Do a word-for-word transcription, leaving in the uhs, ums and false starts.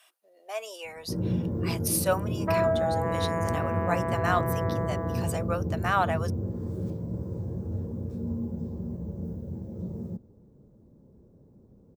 many years, I had so many encounters and visions, and I would write them out thinking that because I wrote them out, I was